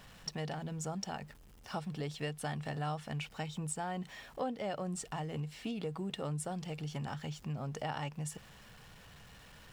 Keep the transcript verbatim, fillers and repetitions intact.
mit einem Sonntag. Hoffentlich wird sein Verlauf entsprechend sein und er uns allen viele gute und sonntägliche Nachrichten und Ereignisse